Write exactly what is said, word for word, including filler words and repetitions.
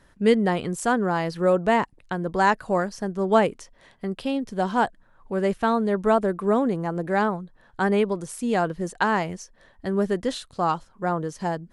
Midnight and Sunrise rode back on the black horse and the white, and came to the hut, where they found their brother groaning on the ground, unable to see out of his eyes, and with a dishcloth round his head.